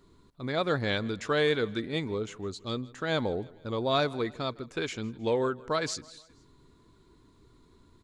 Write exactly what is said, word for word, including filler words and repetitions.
On the other hand, the trade of the English was untrammeled, and a lively competition lowered prices.